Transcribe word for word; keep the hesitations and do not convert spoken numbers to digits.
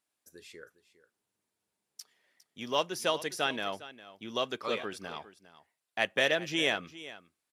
this year. You love the Celtics, I know. You love the Clippers, oh, yeah, the Clippers now. now. At BetMGM,